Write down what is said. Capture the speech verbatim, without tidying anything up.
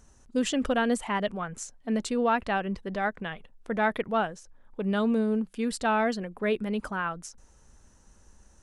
Lucian put on his hat at once, and the two walked out into the dark night, for dark it was, with no moon, few stars, and a great many clouds.